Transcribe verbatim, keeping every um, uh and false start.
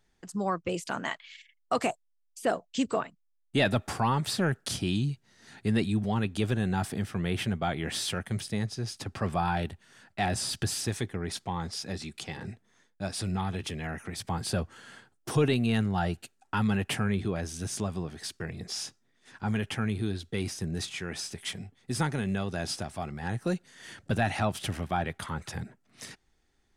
it's more based on that. Okay. So keep going. Yeah. The prompts are key in that you want to give it enough information about your circumstances to provide as specific a response as you can. Uh, so not a generic response. So putting in like, I'm an attorney who has this level of experience. I'm an attorney who is based in this jurisdiction. It's not going to know that stuff automatically, but that helps to provide a content.